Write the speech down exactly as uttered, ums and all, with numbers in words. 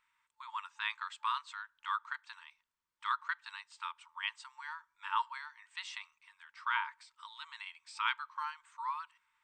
We want to thank our sponsor, Dark Kryptonite. Dark Kryptonite stops ransomware, malware, and phishing in their tracks, eliminating cybercrime, fraud,